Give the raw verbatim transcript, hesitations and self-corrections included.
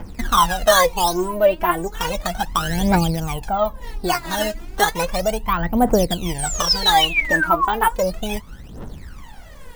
ขอเราพร้อมบริการลูกค้าในครั้งถัดไปแน่นอนยังไงก็อยากให้กลับมาใช้บริการแล้วก็มาเจอกันอีกนะคะให้เราเตรียมพร้อมต้อนรับเต็มที่